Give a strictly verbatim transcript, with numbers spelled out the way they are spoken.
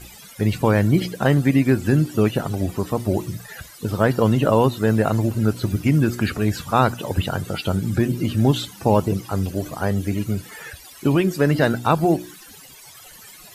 Wenn ich vorher nicht einwillige, sind solche Anrufe verboten. Es reicht auch nicht aus, wenn der Anrufende zu Beginn des Gesprächs fragt, ob ich einverstanden bin. Ich muss vor dem Anruf einwilligen. Übrigens, wenn ich ein Abo